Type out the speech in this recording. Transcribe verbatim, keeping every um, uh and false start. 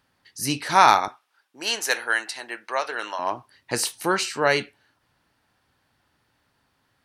Zikah means that her intended brother-in-law has first right